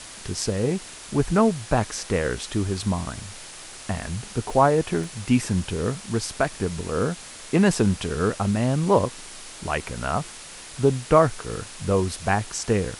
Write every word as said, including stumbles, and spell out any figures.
to say, with no backstairs to his mind, and the quieter, decenter, respectabler, innocenter a man looked, like enough, the darker those backstairs.